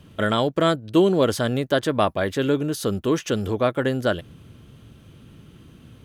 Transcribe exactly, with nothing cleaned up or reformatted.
मरणा उपरांत दोन वर्सांनी ताच्या बापायचें लग्न संतोष चंधोकाकडेन जालें.